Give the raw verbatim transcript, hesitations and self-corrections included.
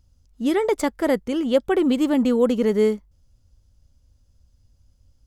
இரண்டு சக்கரத்தில் எப்படி மிதிவண்டி ஓடுகிறது?